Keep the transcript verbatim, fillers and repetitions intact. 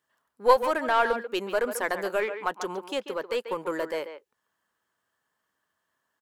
ஒவ்வொரு நாளும் பின்வரும் சடங்குகள் மற்றும் முக்கியத்துவத்தை கொண்டுள்ளது.